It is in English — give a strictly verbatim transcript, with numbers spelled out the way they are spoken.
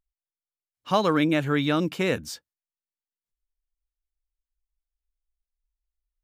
Hollering at her young kids.